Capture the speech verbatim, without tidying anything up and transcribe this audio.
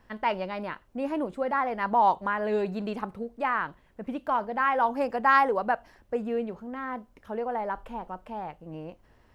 งานแต่งยังไงเนี่ยนี่ให้หนูช่วยได้เลยนะบอกมาเลยยินดีทำทุกอย่างเป็นพิธีกรก็ได้ร้องเพลงก็ได้หรือว่าแบบไปยืนอยู่ข้างหน้าเขาเรียกว่าอะไรรับแขกรับแขกอย่างนี้